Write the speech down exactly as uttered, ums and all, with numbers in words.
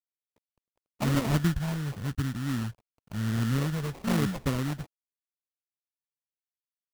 I know, I'll be fine with open to you. I know that it's hard, but I need to